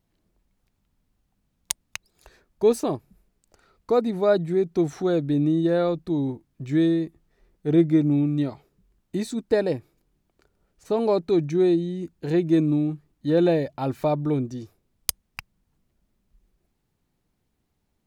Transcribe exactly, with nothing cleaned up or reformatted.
Kosa Côte d'Ivoire jue tofue Benin yao to jue reggae nio. Isu tele. Songo to jue reggae nu yele Alpha Blondy.